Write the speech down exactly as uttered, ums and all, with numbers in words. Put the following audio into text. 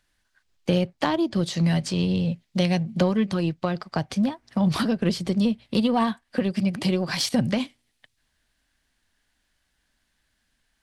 내 딸이 더 중요하지 내가 너를 더 이뻐할 것 같으냐? 엄마가 그러시더니 "이리 와." 그리고 그냥 데리고 가시던데.